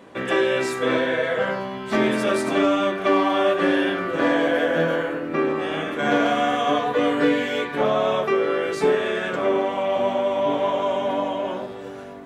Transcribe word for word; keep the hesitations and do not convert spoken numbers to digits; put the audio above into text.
Despair, Jesus took on him there, and Calvary covers it all.